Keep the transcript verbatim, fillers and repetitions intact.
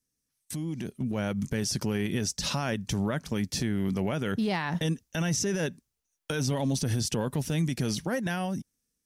food web basically is tied directly to the weather. Yeah. And and I say that as almost a historical thing because right now